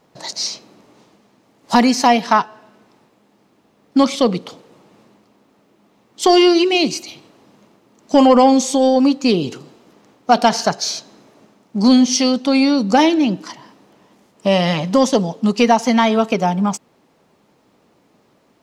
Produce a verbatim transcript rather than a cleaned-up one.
たち、ファリサイ派の人々、そういうイメージでこの論争を見ている私たち、群衆という概念から、えー、どうしても抜け出せないわけであります。